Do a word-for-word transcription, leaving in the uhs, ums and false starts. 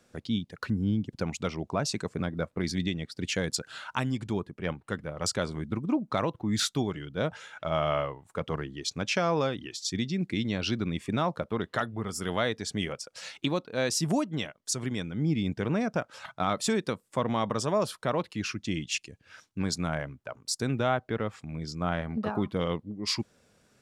какие-то книги, потому что даже у классиков иногда в произведениях встречаются анекдоты, прям когда рассказывают друг другу короткую историю, да, в которой есть начало, есть серединка и неожиданный финал, который как бы разрывает и смеется. И вот сегодня в современном мире интернета все это формообразовалось в короткие шутеечки. Мы знаем там стендаперов, мы знаем да. какую-то шутку